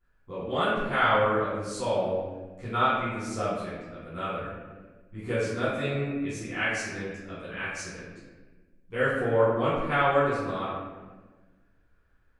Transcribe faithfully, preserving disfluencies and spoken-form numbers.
But one power of the soul cannot be the subject of another, because nothing is the accident of an accident. Therefore, one power does not